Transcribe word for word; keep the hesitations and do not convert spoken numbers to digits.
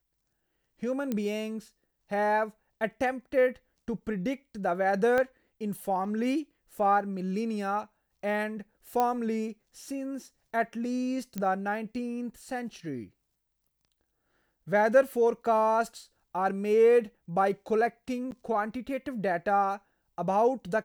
Human beings have attempted to predict the weather informally for millennia and firmly since at least the nineteenth century. Weather forecasts are made by collecting quantitative data about the